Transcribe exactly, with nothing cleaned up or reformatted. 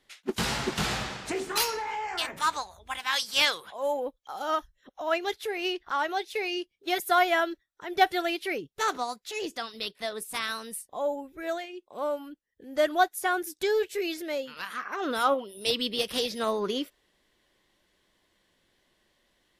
She's through there! Yeah, Bubble, what about you? Oh, uh, I'm a tree. I'm a tree. Yes, I am. I'm definitely a tree. Bubble, trees don't make those sounds. Oh, really? Um, then what sounds do trees make? I don't know. Maybe the occasional leaf?